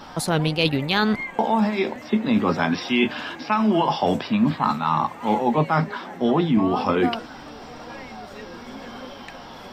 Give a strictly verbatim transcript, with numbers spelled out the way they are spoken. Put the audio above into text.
上面嘅原因。我喺悉尼嗰陣時生活好平凡啊，我我覺得我要去。